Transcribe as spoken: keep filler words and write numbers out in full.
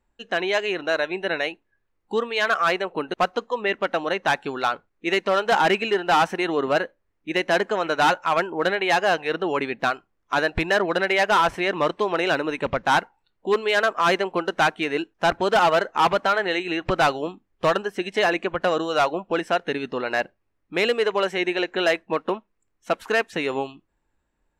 தனியாக இருந்த ரவீந்திரனை கூர்மையான ஆயுதம் கொண்டு பத்துக்கும் மேற்பட்ட முறை தாக்கியுள்ளான். இதைத் தொடர்ந்து அருகில் இருந்த ஆசிரியர் ஒருவர் இதை தடுக்க வந்ததால் அவன் உடனடியாக அங்கிருந்து ஓடிவிட்டான். அதன் பின்னர் உடனடியாக ஆசிரியர் மருத்துவமனையில் அனுமதிக்கப்பட்டார். கூர்மையான ஆயுதம் கொண்டு தாக்கியதில் தற்போது அவர் ஆபத்தான நிலையில் இருப்பதாகவும் தொடர்ந்து சிகிச்சை அளிக்கப்பட்டு வருவதாகவும் போலீசார் தெரிவித்துள்ளனர். மேலும் இதுபோல செய்திகளுக்கு லைக் மற்றும் சப்ஸ்கிரைப் செய்யவும்.